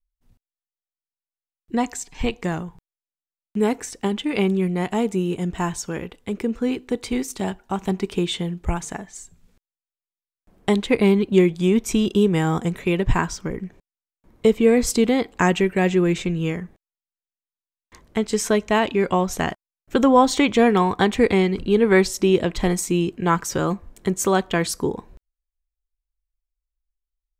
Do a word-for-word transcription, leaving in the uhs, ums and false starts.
Next, hit go. Next, enter in your Net I D and password and complete the two-step authentication process. Enter in your U T email and create a password. If you're a student, add your graduation year. And just like that, you're all set. For the Wall Street Journal, enter in University of Tennessee, Knoxville, and select our school.